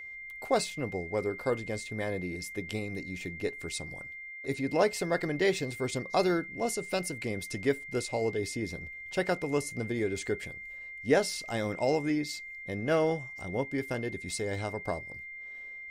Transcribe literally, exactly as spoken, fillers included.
questionable whether Cards Against Humanity is the game that you should get for someone. If you'd like some recommendations for some other, less offensive games to gift this holiday season, check out the list in the video description. Yes, I own all of these, and no, I won't be offended if you say I have a problem.